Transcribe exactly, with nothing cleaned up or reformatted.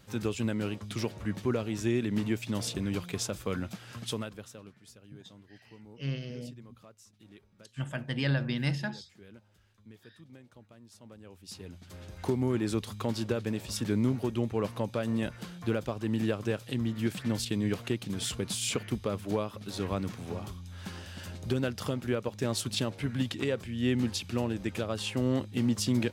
Dans une Amérique toujours plus polarisée, les milieux financiers new-yorkais s'affolent. Son adversaire le plus sérieux est Andrew Cuomo, eh, aussi démocrate. Il est battu. Nos faltarían las vienesas. Mais fait tout de même campagne sans bannière officielle. Cuomo et les autres candidats bénéficient de nombreux dons pour leur campagne de la part des milliardaires et milieux financiers new-yorkais qui ne souhaitent surtout pas voir Zoran au pouvoir. Donald Trump lui a apporté un soutien public et appuyé, multipliant les déclarations et meetings